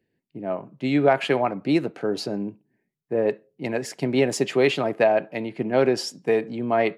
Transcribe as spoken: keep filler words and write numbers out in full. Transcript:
You know, do you actually want to be the person that, you know, can be in a situation like that, and you can notice that you might